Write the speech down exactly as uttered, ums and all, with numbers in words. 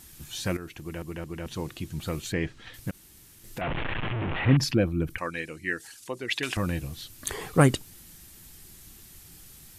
sellers to go down, go down, go down, so to keep themselves safe. Now, that intense level of tornado here, but they're still tornadoes. Right.